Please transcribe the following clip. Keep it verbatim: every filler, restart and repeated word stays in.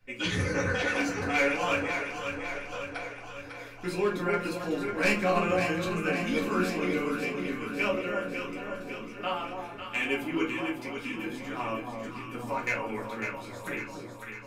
Because Lord Terephus pulls rank on it, mentions that he personally goes to the governor, and if he would live to do this job, get the fuck out of Lord Terephus' face.